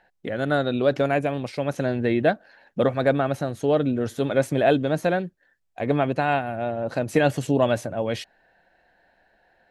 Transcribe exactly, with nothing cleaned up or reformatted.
يعني انا دلوقتي لو انا عايز اعمل مشروع مثلا زي ده، بروح مجمع مثلا صور لرسوم رسم القلب مثلا، اجمع بتاع خمسين الف صوره مثلا او عشرين.